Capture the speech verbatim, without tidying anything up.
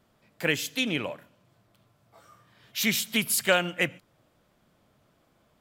creștinilor. Și știți că în